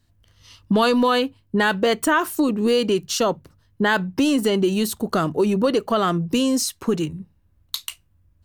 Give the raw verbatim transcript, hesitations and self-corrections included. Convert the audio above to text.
Moi moi na better food wey dey chop, na beans dem dey use cook am, oyibo dey call am beans pudding.